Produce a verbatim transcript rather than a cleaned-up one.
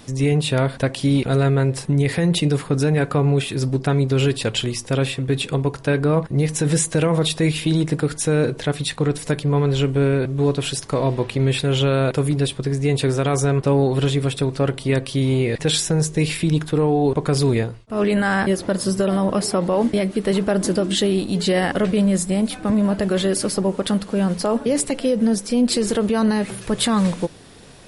zdjęciach taki element niechęci do wchodzenia komuś z butami do życia, czyli stara się być obok tego, nie chce wysterować tej chwili, tylko chce trafić akurat w taki moment, żeby było to wszystko obok i myślę, że to widać po tych zdjęciach zarazem tą wrażliwość autorki, jak i też sens tej chwili, którą pokazuje. Paulina jest bardzo zdolną osobą. Jak widać, bardzo dobrze jej idzie robienie zdjęć, pomimo tego, że jest osobą początkującą. Jest takie jedno zdjęcie zrobione w pociągu.